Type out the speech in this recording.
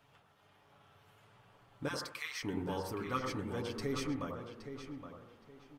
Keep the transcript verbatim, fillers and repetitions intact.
Mastication involves the reduction of vegetation by vegetation by